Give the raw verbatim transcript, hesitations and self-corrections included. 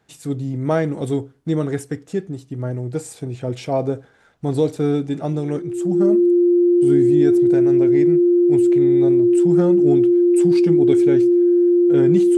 nicht so die Meinung, also nee, man respektiert nicht die Meinung. Das finde ich halt schade. Man sollte den anderen Leuten zuhören, so wie wir jetzt miteinander reden, uns gegeneinander zuhören und zustimmen oder vielleicht äh, nicht